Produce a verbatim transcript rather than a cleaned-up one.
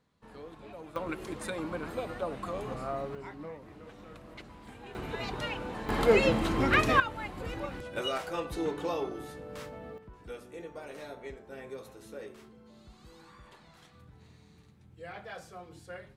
Cuz, you know, it was only fifteen minutes left though, cuz. I already know. As I come to a close, does anybody have anything else to say? Yeah, I got something to say.